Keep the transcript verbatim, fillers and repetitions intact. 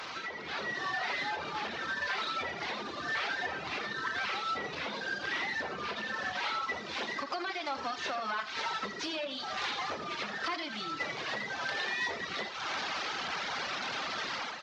ここまでの放送は日英カルビー